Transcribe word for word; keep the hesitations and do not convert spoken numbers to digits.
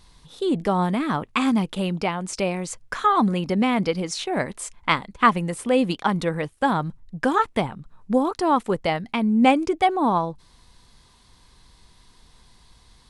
He'd gone out. Anna came downstairs, calmly demanded his shirts, and, having the slavey under her thumb, got them, walked off with them, and mended them all.